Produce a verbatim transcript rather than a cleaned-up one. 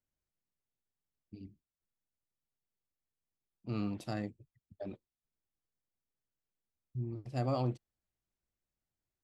อืมอืมใช่อืมใช่เพราะเอา